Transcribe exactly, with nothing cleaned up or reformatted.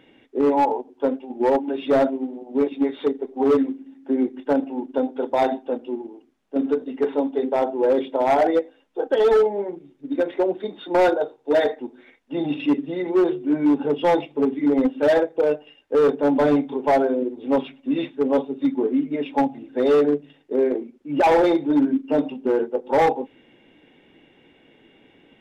é, portanto, homenagear o engenheiro Seita Coelho, que, que tanto, tanto trabalho, tanto, tanta dedicação tem dado a esta área. Portanto, é um, digamos que é um fim de semana repleto de iniciativas, de razões para virem em Serpa, eh, também provar os nossos petiscos, as nossas iguarias, conviver, eh, e além de, tanto da, da prova,